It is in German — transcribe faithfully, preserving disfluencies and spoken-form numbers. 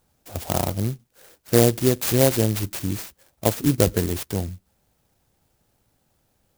Verfahren reagiert sehr sensitiv auf Überbelichtung.